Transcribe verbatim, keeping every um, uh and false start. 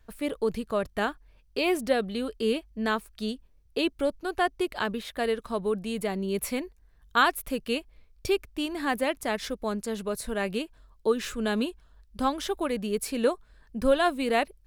নাফের অধিকর্তা এসডব্লিউএ নাফকি এই প্রত্নতাত্ত্বিক আবিষ্কারের খবর দিয়ে জানিয়েছেন, আজ থেকে ঠিক তিন হাজার চারশো পঞ্চাশ বছর আগে ওই সুনামি ধ্বংস করে দিয়েছিল ধোলাভিরার